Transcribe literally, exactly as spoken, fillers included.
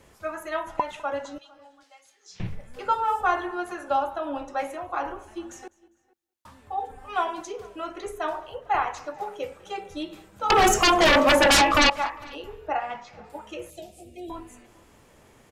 para você não ficar de fora de nenhuma dessas dicas. E como é um quadro que vocês gostam muito, vai ser um quadro fixo com o nome de Nutrição em Prática. Por quê? Porque aqui todo esse conteúdo você vai colocar em prática, porque são conteúdos